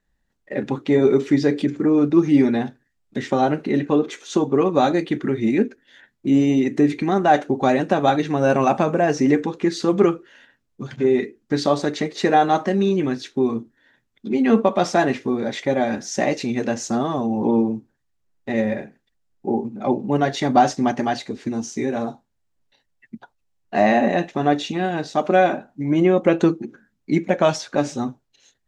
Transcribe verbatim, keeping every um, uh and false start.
É porque eu, eu fiz aqui pro do Rio, né? Eles falaram que ele falou que tipo, sobrou vaga aqui pro Rio e teve que mandar, tipo, quarenta vagas mandaram lá pra Brasília porque sobrou. Porque o pessoal só tinha que tirar a nota mínima, tipo, mínimo pra passar, né? Tipo, acho que era sete em redação ou, ou alguma notinha básica em matemática financeira lá. É, é, tipo, uma notinha só pra mínima pra tu ir pra classificação.